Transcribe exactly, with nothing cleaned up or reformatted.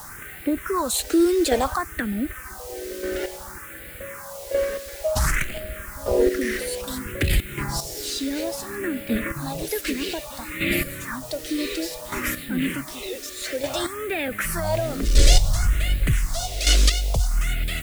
僕を救うんじゃなかったの？僕も好き。幸せになんてなりたくなかった。ちゃんと聞いて。あの時、それでいいんだよ、クソ野郎。